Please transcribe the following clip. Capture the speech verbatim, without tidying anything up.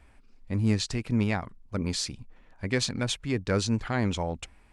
And he has taken me out. Let me see. I guess it must be a dozen times all.